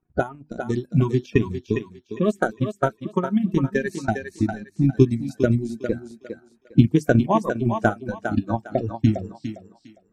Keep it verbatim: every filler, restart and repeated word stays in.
del Novecento sono stati particolarmente interessanti dal punto di vista musicale. In questa nuova puntata di Local Heroes